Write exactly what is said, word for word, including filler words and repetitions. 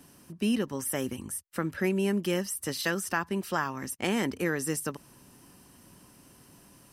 Beatable savings, from premium gifts to show-stopping flowers and irresistible